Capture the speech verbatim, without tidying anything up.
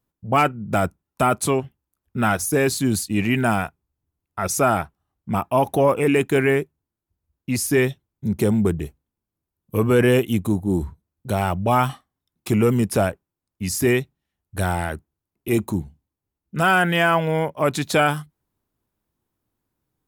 gbadatatụ na Celsius iri na asaa ma ọ kụọ elekere ise nke mgbede. Obere ikuku ga-agba kilomita ise ga-eku. Naanị anwụ ọchịcha